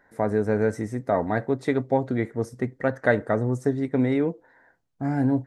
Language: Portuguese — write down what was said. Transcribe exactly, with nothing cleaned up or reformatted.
fazer os exercícios e tal. Mas quando chega português que você tem que praticar em casa, você fica meio, ah, não